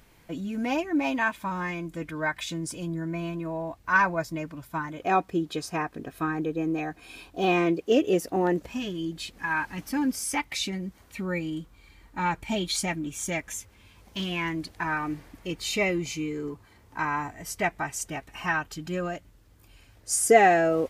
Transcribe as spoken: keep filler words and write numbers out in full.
You may or may not find the directions in your manual. I wasn't able to find it. L P just happened to find it in there. And it is on page, uh, it's on section three, uh, page seventy-six. And um, it shows you uh, step by step how to do it. So